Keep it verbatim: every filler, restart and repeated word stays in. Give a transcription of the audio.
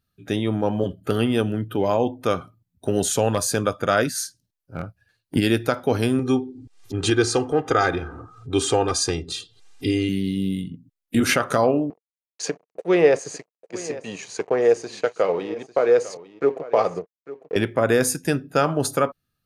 tem uma montanha muito alta com o sol nascendo atrás, tá? E ele está correndo em direção contrária do sol nascente. E, e o chacal... Você conhece esse, esse bicho, você conhece esse chacal, e ele parece preocupado. Ele parece tentar mostrar